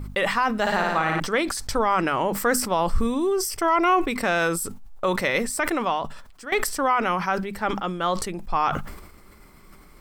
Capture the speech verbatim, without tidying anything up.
it had the headline, Drake's Toronto. First of all, who's Toronto? Because, okay. Second of all, Drake's Toronto has become a melting pot